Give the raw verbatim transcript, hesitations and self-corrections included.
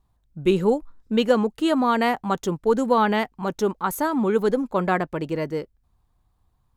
பிஹு மிக முக்கியமான மற்றும் பொதுவான மற்றும் அசாம் முழுவதும் கொண்டாடப்படுகிறது.